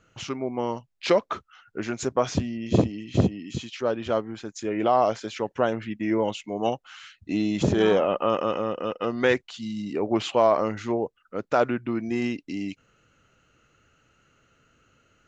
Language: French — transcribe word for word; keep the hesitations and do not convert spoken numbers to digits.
ce moment Chuck. Je ne sais pas si, si, si, si tu as déjà vu cette série-là. C'est sur Prime Video en ce moment. Et c'est un, un, un, un mec qui reçoit un jour un tas de données et